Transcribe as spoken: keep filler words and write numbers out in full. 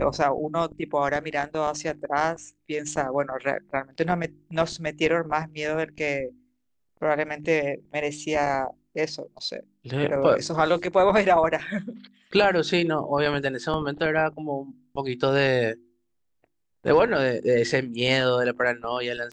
O sea, uno tipo ahora mirando hacia atrás piensa, bueno, re- realmente nos, met- nos metieron más miedo del que probablemente merecía eso, no sé. Le- Pero pues, eso es algo que podemos ver ahora. claro, sí, no, obviamente en ese momento era como un poquito de, de bueno, de, de ese miedo, de la paranoia, la